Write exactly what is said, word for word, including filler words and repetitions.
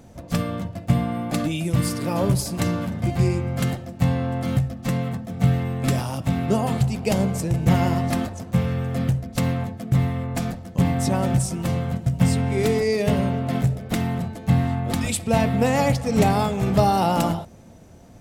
die uns draußen bewegt. Wir haben noch die ganze Nacht, um tanzen zu gehen. Und ich bleib nächtelang wach.